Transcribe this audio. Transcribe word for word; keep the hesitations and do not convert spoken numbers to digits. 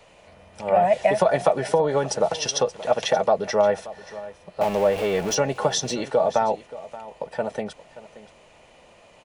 All right. right yeah. before, in fact, before we go into that, let's just talk, have a chat about the drive on the way here. Was there any questions that you've got about what kind of things?